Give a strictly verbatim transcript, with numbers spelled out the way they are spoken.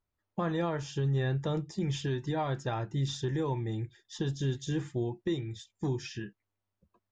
万历二十年，登进士第二甲第十六名，仕至知府并副使。